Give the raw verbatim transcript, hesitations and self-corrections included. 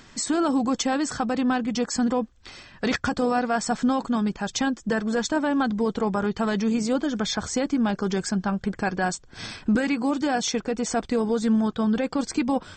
суела ҳуго чавез хабари марги Ҷексонро риққатовар ва асафнок номид, ҳарчанд дар гузашта вай матбуотро барои таваҷҷӯҳи зиёдаш ба шахсияти Майкл Ҷексон танқид кардааст. Берри Горди аз ширкати сабти овози Motown Records ки бо